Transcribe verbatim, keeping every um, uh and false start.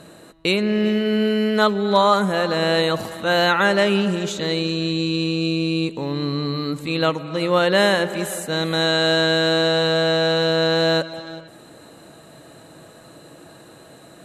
إن الله لا يخفى عليه شيء في الأرض ولا في السماء